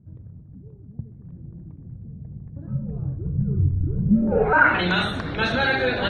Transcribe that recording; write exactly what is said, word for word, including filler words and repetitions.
あります。今しばらく